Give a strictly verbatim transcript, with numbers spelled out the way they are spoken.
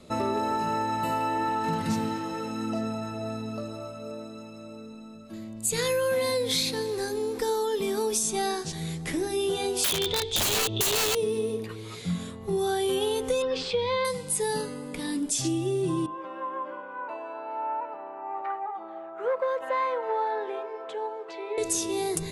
假如人生能够留下可以延续的记忆，我一定选择感激。如果在我临终之前